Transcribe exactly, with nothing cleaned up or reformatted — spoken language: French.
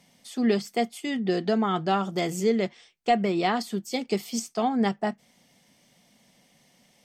Sous le statut de demandeur d'asile, Cabella soutient que Fiston n'a pas